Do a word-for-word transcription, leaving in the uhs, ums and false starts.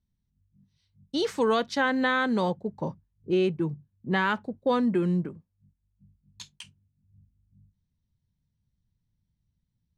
Ifuru ọcha na-anọ ọkụkọ edo na akwụkwọ ndụ ndụ.